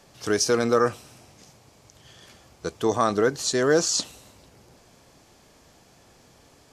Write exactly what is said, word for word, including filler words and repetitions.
three cylinder, the two hundred series.